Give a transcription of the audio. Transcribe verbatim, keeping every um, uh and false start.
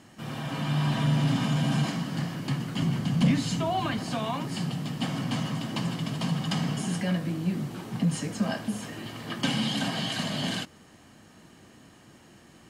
You stole my songs. This is gonna be you in six months.